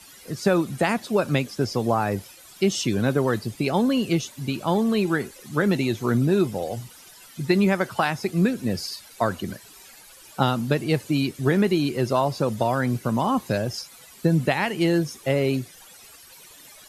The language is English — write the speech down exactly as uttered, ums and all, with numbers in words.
So that's what makes this a live issue. In other words, if the only ish, the only re remedy is removal, then you have a classic mootness argument. Um, but if the remedy is also barring from office, then that is a